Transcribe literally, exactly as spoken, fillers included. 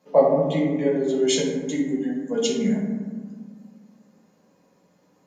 Pamunkey Indian Reservation, King William, Virginia.